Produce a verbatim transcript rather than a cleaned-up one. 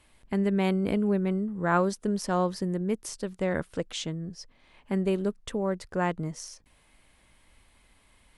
And the men and women roused themselves in the midst of their afflictions, and they looked towards gladness.